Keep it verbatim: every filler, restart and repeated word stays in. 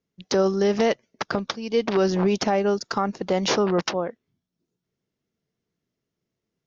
Dolivet completed was retitled "Confidential Report".